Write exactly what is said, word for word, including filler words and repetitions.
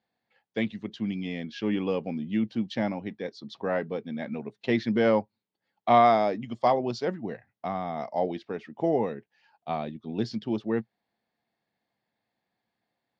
Thank you for tuning in. Show your love on the YouTube channel. Hit that subscribe button and that notification bell. Uh, you can follow us everywhere. Uh, always press record. Uh, you can listen to us wherever.